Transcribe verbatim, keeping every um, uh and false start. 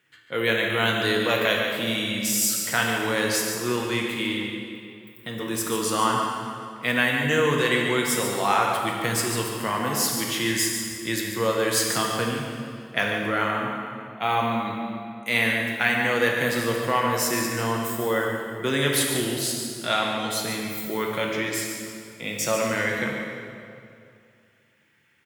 Ariana Grande, Black Eyed Peas, Kanye West, Lil Dicky, and the list goes on. And I know that he works a lot with Pencils of Promise, which is his brother's company, Adam Brown. Um, and I know that Pencils of Promise is known for building up schools, uh, mostly in four countries in South America.